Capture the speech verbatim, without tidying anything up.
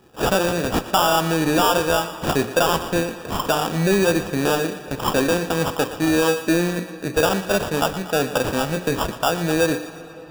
estando al final, excelente en esta ciudad, y gran personaje, el personaje principal,